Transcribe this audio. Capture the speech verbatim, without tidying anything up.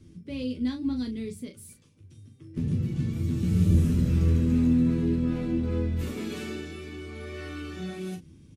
pay ng mga nurses.